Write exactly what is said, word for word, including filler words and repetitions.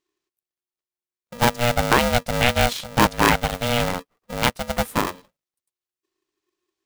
Dat wiene lang net de middeis dat wy der wiene, net in de gefallen.